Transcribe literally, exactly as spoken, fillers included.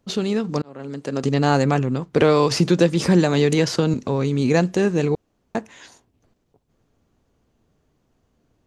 Estados Unidos, bueno, realmente no tiene nada de malo, ¿no? Pero si tú te fijas, la mayoría son o inmigrantes de algún lugar.